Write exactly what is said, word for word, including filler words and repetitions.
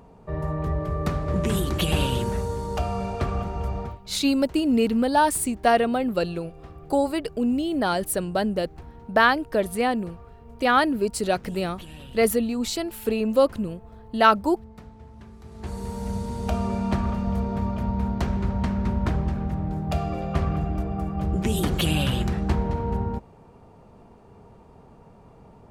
ਸ਼੍ਰੀਮਤੀ ਨਿਰਮਲਾ ਸੀਤਾਰਮਣ ਵੱਲੋਂ ਕੋਵਿਡ ਉੱਨੀ ਨਾਲ ਸਬੰਧਤ ਬੈਂਕ ਕਰਜ਼ਿਆਂ ਨੂੰ ਧਿਆਨ ਵਿੱਚ ਰੱਖਦਿਆਂ ਰੈਜ਼ੋਲਿਊਸ਼ਨ ਫਰੇਮਵਰਕ ਨੂੰ ਲਾਗੂ